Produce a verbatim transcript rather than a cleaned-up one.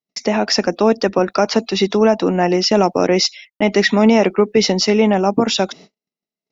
tehakse ka tootja poolt katsetusi tuuletunnelis ja laboris, näiteks Monier Grupis on selline labor Saksamaal.